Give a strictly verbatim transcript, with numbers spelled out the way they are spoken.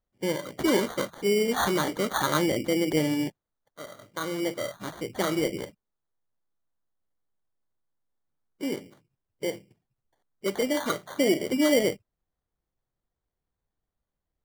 嗯，据我所知，还蛮多台湾人在那边呃当那个滑雪教练的。嗯嗯，我觉得很酷，因为